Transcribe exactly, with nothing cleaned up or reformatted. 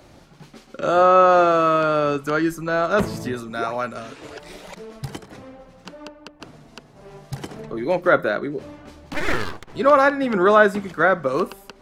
Uh, do I use them now? Let's just use them now. Why not? Oh, you won't grab that. We will. You know what? I didn't even realize you could grab both.